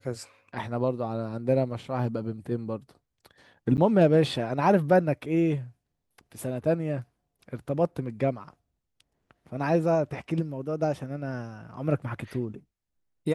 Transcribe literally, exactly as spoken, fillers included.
كذا. احنا برضو على عندنا مشروع هيبقى ب ميتين برضو. المهم يا باشا، انا عارف بقى انك ايه، في سنة تانية ارتبطت من الجامعة، فانا عايزة تحكي لي الموضوع ده عشان انا عمرك ما حكيتهولي.